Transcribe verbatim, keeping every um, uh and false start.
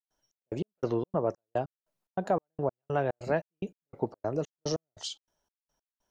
que havien perdut una batalla, acabaren guanyant la guerra i recuperant els presoners.